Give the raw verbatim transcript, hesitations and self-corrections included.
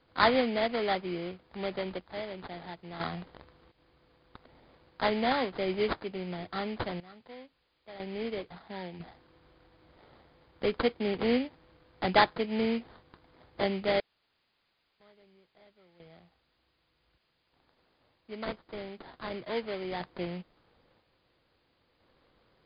I will never love you more than the parents I have now. I know they used to be my aunts and uncles that I needed a home. They took me in, adopted me, and they more than you ever will. You might think I'm overreacting,